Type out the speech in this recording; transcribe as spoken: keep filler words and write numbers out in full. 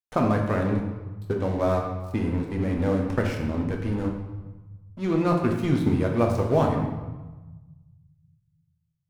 "Come, my friend," said Danglars, seeing that he made no impression on Peppino, "you will not refuse me a glass of wine?"